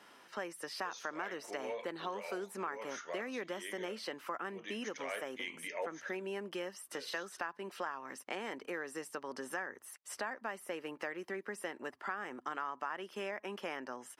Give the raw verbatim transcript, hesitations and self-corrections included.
place to shop for Mother's Day than Whole Foods Market. They're your destination for unbeatable savings, from premium gifts to show-stopping flowers and irresistible desserts. Start by saving thirty-three percent with Prime on all body care and candles.